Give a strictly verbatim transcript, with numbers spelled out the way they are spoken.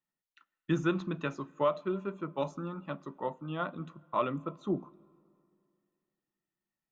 Wir sind mit der Soforthilfe für Bosnien-Herzegowina in totalem Verzug.